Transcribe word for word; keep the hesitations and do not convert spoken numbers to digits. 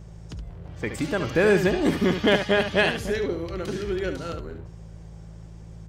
Se excitan ustedes, ¿eh? No sé, güey. Bueno, a mí no me digan nada, güey.